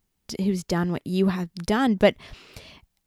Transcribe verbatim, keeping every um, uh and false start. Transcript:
who's done what you have done. But